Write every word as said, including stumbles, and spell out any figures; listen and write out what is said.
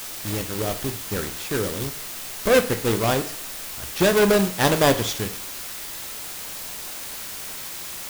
he interrupted very cheerily. Perfectly right. A gentleman and a magistrate.